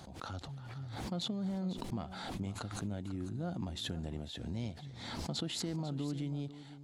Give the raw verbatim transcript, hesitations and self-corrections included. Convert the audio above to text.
のかとか、まあ、その辺、まあ、明確な理由がまあ必要になりますよね。まあ、そしてまあ同時に